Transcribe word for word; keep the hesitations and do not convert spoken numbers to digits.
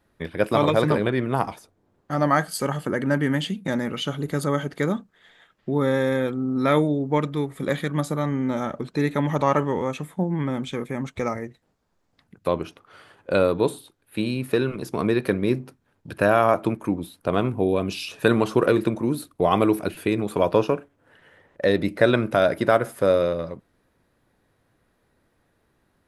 يعني الحاجات اللي انا هقولها خلاص، لك انا الاجنبي منها احسن. انا معاك الصراحه في الاجنبي ماشي، يعني رشح لي كذا واحد كده. ولو برضو في الاخر مثلا قلت لي كام واحد عربي واشوفهم، مش هيبقى فيها مشكله عادي. طب قشطه. آه بص، في فيلم اسمه امريكان ميد بتاع توم كروز. تمام، هو مش فيلم مشهور قوي لتوم كروز، هو عمله في ألفين وسبعتاشر. آه بيتكلم، انت اكيد عارف آه